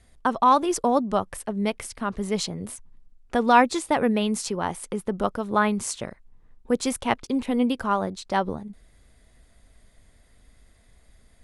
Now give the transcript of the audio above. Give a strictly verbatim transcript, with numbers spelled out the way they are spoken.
Of all these old books of mixed compositions, the largest that remains to us is the Book of Leinster, which is kept in Trinity College, Dublin.